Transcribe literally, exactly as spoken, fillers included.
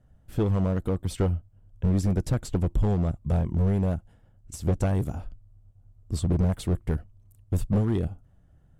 Philharmonic Orchestra, and using the text of a poem by Marina Tsvetaeva. This will be Max Richter with Maria.